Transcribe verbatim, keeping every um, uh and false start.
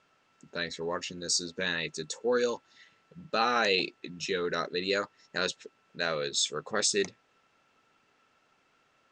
Thanks for watching. This has been a tutorial by Joe dot video. That was that was requested